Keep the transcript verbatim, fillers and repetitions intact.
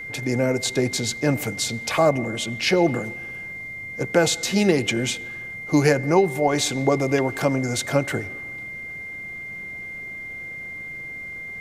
to the United States as infants and toddlers and children, at best teenagers, who had no voice in whether they were coming to this country.